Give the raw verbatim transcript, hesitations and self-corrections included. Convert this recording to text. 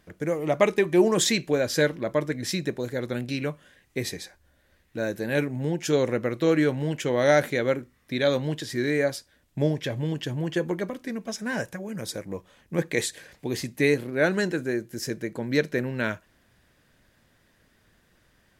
Pero la parte que uno sí puede hacer, la parte que sí te puedes quedar tranquilo, es esa. La de tener mucho repertorio, mucho bagaje, haber tirado muchas ideas, muchas, muchas, muchas, porque aparte no pasa nada, está bueno hacerlo. No es que es, porque si te realmente te, te, se te convierte en una